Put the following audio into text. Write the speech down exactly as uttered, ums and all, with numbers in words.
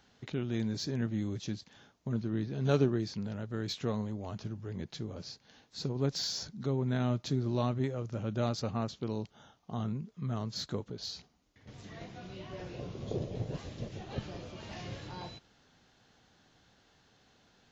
particularly in this interview, which is one of the reason, another reason that I very strongly wanted to bring it to us. So let's go now to the lobby of the Hadassah Hospital on Mount Scopus.